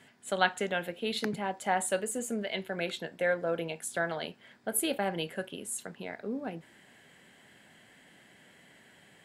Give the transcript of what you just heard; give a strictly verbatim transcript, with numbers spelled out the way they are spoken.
Selected notification tab test. So this is some of the information that they're loading externally. Let's see if I have any cookies from here. Ooh, I